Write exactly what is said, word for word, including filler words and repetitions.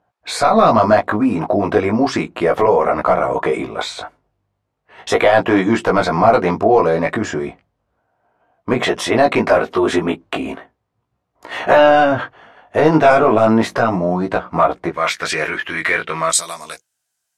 Salama McQueen kuunteli musiikkia Floran karaokeillassa. Se kääntyi ystävänsä Martin puoleen ja kysyi, mikset sinäkin tarttuisi mikkiin? Ää, en tahdo lannistaa muita, Martti vastasi ja ryhtyi kertomaan Salamalle